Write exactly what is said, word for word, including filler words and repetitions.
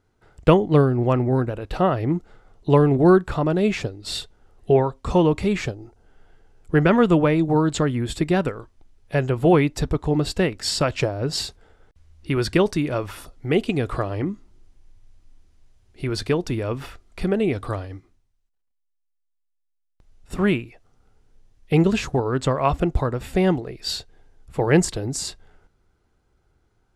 Don't learn one word at a time. Learn word combinations, or collocation. Remember the way words are used together, and avoid typical mistakes such as, he was guilty of making a crime, he was guilty of committing a crime. three. English words are often part of families. For instance,